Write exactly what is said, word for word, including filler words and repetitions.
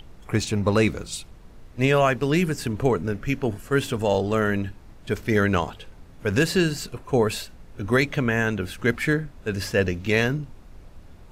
Christian believers. Neil, I believe it's important that people, first of all, learn to fear not. For this is, of course, the great command of Scripture that is said again